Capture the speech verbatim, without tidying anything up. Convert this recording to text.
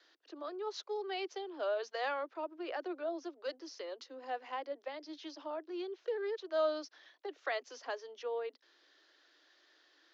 But among your schoolmates and hers, there are probably other girls of good descent who have had advantages hardly inferior to those that Frances has enjoyed.